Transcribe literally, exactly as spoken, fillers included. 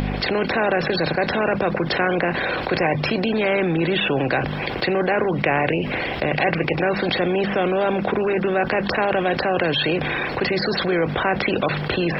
Tinotaura sezvatakataura pakutanga kuti hatidi nyaya yemhirizhonga, tinoda rugare. uh, Advocate Nelson Chamisa, anova mukuru wedu, vakataura vataurazve kuti isusu we're a party of peace.